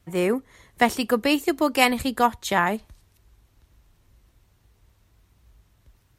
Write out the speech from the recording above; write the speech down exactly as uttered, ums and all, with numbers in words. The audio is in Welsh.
heddiw, felly gobeithio bod gennych chi gotiau.